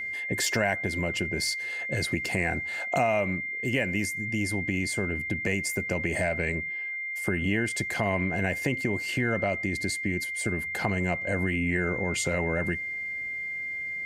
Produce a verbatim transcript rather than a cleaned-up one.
extract as much of this as we can. Um, again, these these will be sort of debates that they'll be having for years to come. And I think you'll hear about these disputes sort of coming up every year or so, or every